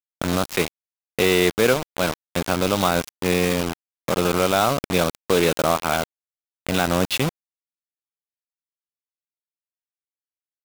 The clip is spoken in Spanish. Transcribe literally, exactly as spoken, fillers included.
no sé, eh, pero bueno, pensándolo más eh, por otro lado, digamos, podría trabajar en la noche